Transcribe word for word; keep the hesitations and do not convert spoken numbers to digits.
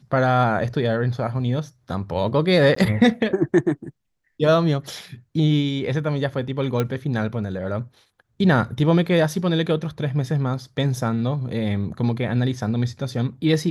para estudiar en Estados Unidos, tampoco quedé. Dios mío. Y ese también ya fue tipo el golpe final, ponele, ¿verdad? Y nada, tipo me quedé así, ponerle que otros tres meses más pensando, em, como que analizando mi situación y decidí